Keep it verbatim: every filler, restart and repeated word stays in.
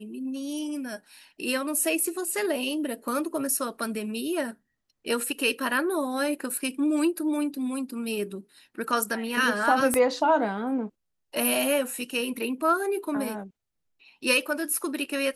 Menina, e eu não sei se você lembra, quando começou a pandemia, eu fiquei paranoica, eu fiquei com muito, muito, muito medo por causa da minha A gente só asma. vivia chorando. É, eu fiquei, entrei em pânico mesmo. Ah, E aí, quando eu descobri que eu ia